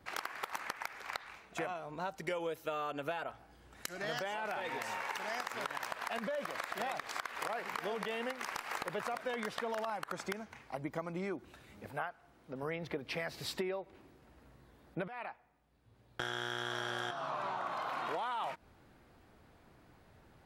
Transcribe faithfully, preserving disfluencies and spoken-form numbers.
Jim. Um, I have to go with uh, Nevada. Good answer. Nevada. Vegas. Good answer. And Vegas, yeah. Vegas. Right, little gaming. If it's up there, you're still alive. Christina, I'd be coming to you. If not, the Marines get a chance to steal Nevada. Wow.